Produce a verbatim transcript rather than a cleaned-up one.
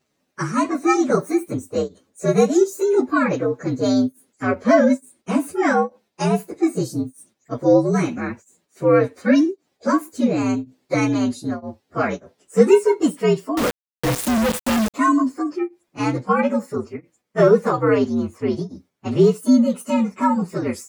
a hypothetical system state so that each single particle contains our posts as well as the positions of all the landmarks for a three plus two n dimensional particle. So this would be straightforward. The Kalman filter and the particle filter both operating in three D. And we have seen the extended Kalman filters